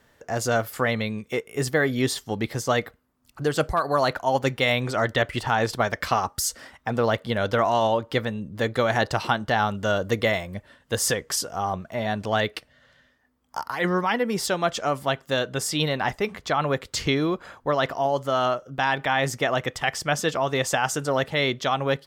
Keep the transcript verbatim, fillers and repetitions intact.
as a framing is very useful because, like, there's a part where, like, all the gangs are deputized by the cops, and they're, like, you know, they're all given the go-ahead to hunt down the the gang, the six, um, and, like, it reminded me so much of, like, the the scene in, I think, John Wick two, where, like, all the bad guys get, like, a text message. All the assassins are like, hey, John Wick,